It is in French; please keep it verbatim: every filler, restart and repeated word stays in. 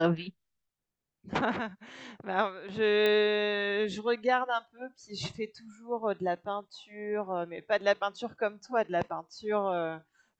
Ravi. Bah, je, je regarde un peu, puis je fais toujours euh, de la peinture, euh, mais pas de la peinture comme toi, de la peinture euh,